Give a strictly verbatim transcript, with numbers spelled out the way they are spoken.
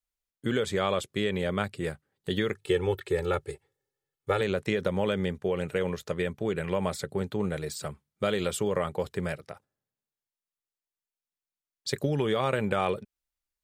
Ylös ja alas pieniä mäkiä ja jyrkkien mutkien läpi. Välillä tietä molemmin puolin reunustavien puiden lomassa kuin tunnelissa, välillä suoraan kohti merta. Se kuului Arendal